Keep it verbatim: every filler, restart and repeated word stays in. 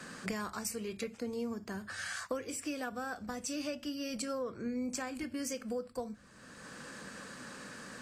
क्या आइसोलेटेड तो नहीं होता। और इसके अलावा बात यह है कि ये जो चाइल्ड अब्यूज एक बहुत कॉम